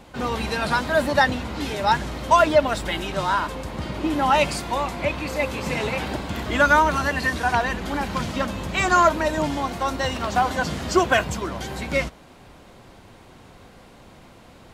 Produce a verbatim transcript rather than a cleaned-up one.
Nuevo vídeo de los aventuras de Dani y Evan. Hoy hemos venido a Kino Expo equis equis ele y lo que vamos a hacer es entrar a ver una exposición enorme de un montón de dinosaurios súper chulos. Así que